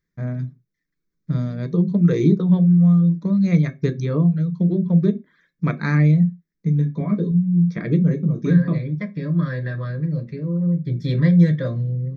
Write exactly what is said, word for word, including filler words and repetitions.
À, ờ, tôi cũng không để ý, tôi không ờ, có nghe nhạc Việt nhiều không nên không cũng không biết mặt ai ấy. Nên, nên có tôi cũng chả biết người đấy có nổi tiếng mà không. vậy chắc kiểu mời là mời mấy người kiểu chìm chìm ấy, như trường